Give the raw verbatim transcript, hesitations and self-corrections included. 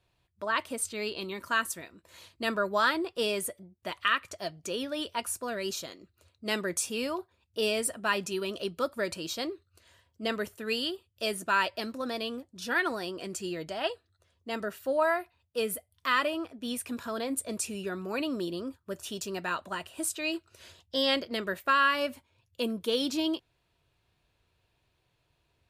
Black history in your classroom. Number one is the act of daily exploration. Number two is by doing a book rotation. Number three is by implementing journaling into your day. Number four is adding these components into your morning meeting with teaching about Black history. And number five, engaging